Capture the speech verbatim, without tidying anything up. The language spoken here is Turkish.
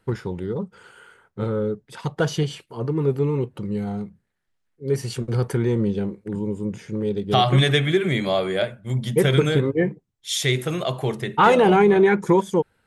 Hoş oluyor. Ee, hatta şey adamın adını unuttum ya. Neyse şimdi hatırlayamayacağım. Uzun uzun düşünmeye de gerek Tahmin yok. edebilir miyim abi ya? Bu Et gitarını bakayım bir. şeytanın akort ettiği Aynen adam aynen mı? ya Crossroads.